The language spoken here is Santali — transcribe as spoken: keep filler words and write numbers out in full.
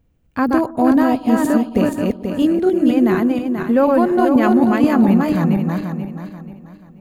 ᱟᱫᱚ ᱚᱱᱟ ᱦᱤᱥᱟᱹᱵ ᱛᱮ ᱤᱧ ᱫᱩᱧ ᱢᱮᱱᱟ ᱞᱚᱜᱚᱱ ᱫᱚ ᱧᱟᱢᱚᱜ ᱜᱮᱭᱟ, ᱢᱮᱱᱠᱷᱟᱱ